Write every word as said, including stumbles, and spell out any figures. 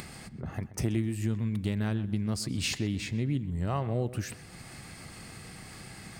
hani televizyonun genel bir nasıl işleyişini bilmiyor ama o tuş